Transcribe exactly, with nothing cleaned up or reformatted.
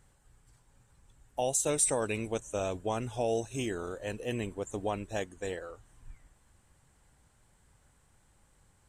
Also starting with the one hole here and ending with the one peg there.